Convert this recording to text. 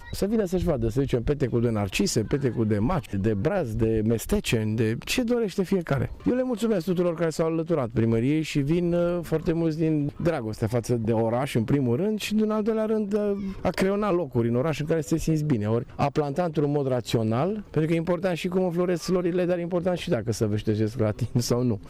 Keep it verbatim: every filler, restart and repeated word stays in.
Să vină să-și vadă, să zicem, petecul de narcise, petecul de maci, de braz, de mesteceni, de ce dorește fiecare. Eu le mulțumesc tuturor care s-au alăturat primăriei și vin uh, foarte mulți din dragoste față de oraș, în primul rând, și din al doilea rând uh, a creona locuri în oraș în care să te simți bine, ori a planta într-un mod rațional, pentru că e important și cum înfloresc florile, dar e important și dacă se veștejesc la timp sau nu.